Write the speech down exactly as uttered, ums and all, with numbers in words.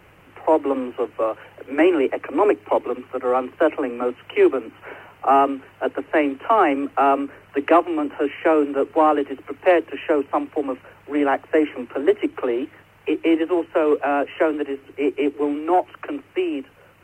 problems of uh, mainly economic problems that are unsettling most Cubans. Um, at the same time, um, the government has shown that while it is prepared to show some form of relaxation politically, it, it is also uh, shown that it, it will not concede